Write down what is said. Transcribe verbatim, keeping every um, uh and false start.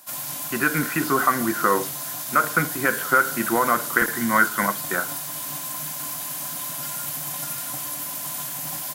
He didn't feel so hungry though, not since he had heard the drawn-out scraping noise from upstairs.